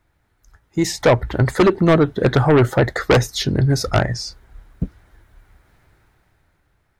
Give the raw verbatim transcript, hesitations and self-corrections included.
He stopped, and Philip nodded at the horrified question in his eyes.